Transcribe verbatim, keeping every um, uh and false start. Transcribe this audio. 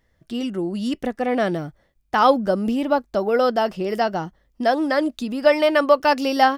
ವಕೀಲ್ರು ಈ ಪ್ರಕರಣನ ತಾವು ಗಂಭೀರ್ವಾಗ್ ತಗೊಳೋದಾಗ್ ಹೇಳ್ದಾಗ ನಂಗ್ ನನ್ ಕಿವಿಗಳ್ನೇ ನಂಬೋಕಾಗ್ಲಿಲ್ಲ!